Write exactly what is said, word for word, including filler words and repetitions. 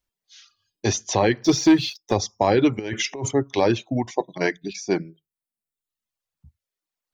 Es zeigte sich, dass beide Wirkstoffe gleich gut verträglich sind.